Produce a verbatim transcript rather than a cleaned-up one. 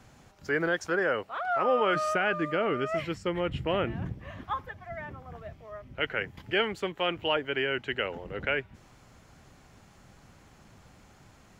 See you in the next video. Bye. I'm almost sad to go. This is just so much fun. Yeah. I'll tip it around a little bit for him. Okay, give him some fun flight video to go on, okay?